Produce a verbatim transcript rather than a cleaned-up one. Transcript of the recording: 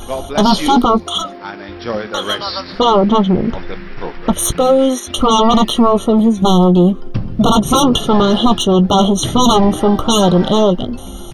God bless you and enjoy the rest slow judgment, of the program. Exposed to our ridicule from his vanity, but exempt from our hatred by his freedom from pride and arrogance.